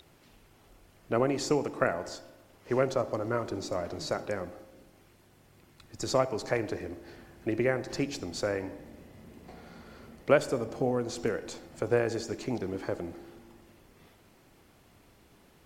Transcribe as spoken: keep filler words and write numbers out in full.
Now when he saw the crowds, he went up on a mountainside and sat down. His disciples came to him, and he began to teach them, saying, "Blessed are the poor in spirit, for theirs is the kingdom of heaven.